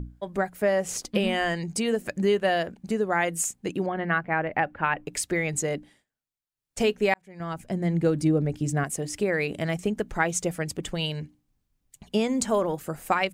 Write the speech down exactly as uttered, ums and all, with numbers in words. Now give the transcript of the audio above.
breakfast mm-hmm. and do the do the do the rides that you want to knock out at Epcot, experience it, take the afternoon off, and then go do a Mickey's Not So Scary. And I think the price difference between in total for five